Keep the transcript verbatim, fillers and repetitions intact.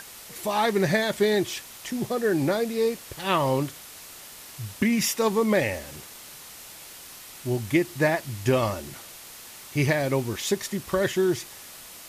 five and a half inch, two hundred ninety-eight pound beast of a man will get that done. He had over sixty pressures